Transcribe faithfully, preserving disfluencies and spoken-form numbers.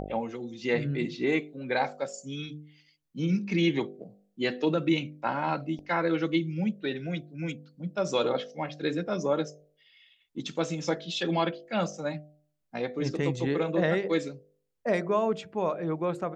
É um jogo de R P G hum. com um gráfico assim incrível, pô. E é todo ambientado. E, cara, eu joguei muito ele, muito, muito, muitas horas. Eu acho que foi umas trezentas horas. E, tipo assim, só que chega uma hora que cansa, né? Aí é por isso Entendi. que eu tô procurando outra é, coisa. É igual, tipo, ó, eu gostava